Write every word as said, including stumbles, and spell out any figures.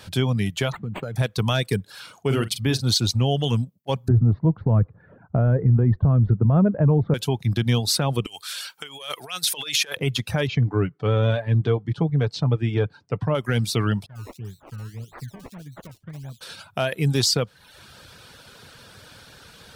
do and the adjustments they've had to make, and whether it's business as normal and what business looks like uh, in these times at the moment. And also talking to Neil Salvador, who uh, runs Felicia Education Group, uh, and uh, we'll be talking about some of the uh, the programs that are in place there. So, uh, uh, in this uh,